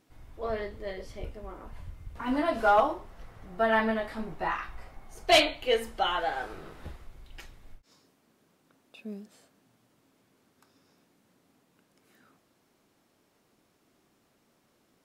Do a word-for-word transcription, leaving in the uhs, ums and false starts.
What did they take him off? I'm gonna go, but I'm gonna come back. Spank his bottom. Truth.